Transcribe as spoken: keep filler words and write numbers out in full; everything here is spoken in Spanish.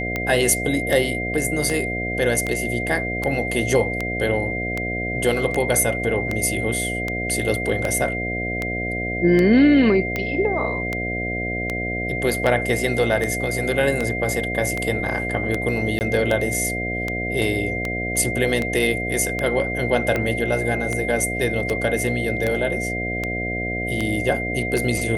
Ahí, expli- ahí, pues no sé, pero especifica como que yo, pero yo no lo puedo gastar, pero mis hijos sí los pueden gastar. Mmm, muy pilo. Y pues, ¿para qué cien dólares? Con cien dólares no se puede hacer casi que nada. A cambio, con un millón de dólares, eh, simplemente es agua- aguantarme yo las ganas de, gas- de no tocar ese millón de dólares y ya. Y pues mis hijos